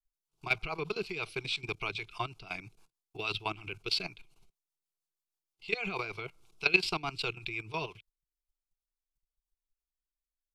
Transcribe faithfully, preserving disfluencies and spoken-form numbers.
My probability of finishing the project on time was one hundred percent. Here, however, there is some uncertainty involved.